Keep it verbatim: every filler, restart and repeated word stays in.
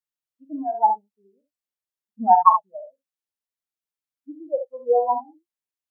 You can wear white shoes. You can wear high heels. You can get career woman.